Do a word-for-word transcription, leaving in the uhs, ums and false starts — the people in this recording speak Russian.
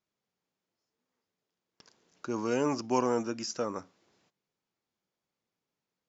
квн сборная дагестана